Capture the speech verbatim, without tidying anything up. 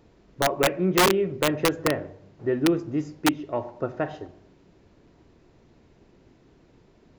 But when injury benches them, they lose this pitch of perfection.